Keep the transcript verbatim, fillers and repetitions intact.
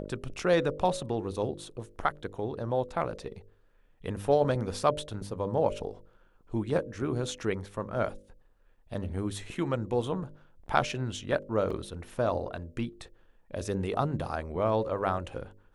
to portray the possible results of practical immortality, informing the substance of a mortal, who yet drew her strength from earth, and in whose human bosom passions yet rose and fell and beat, as in the undying world around her,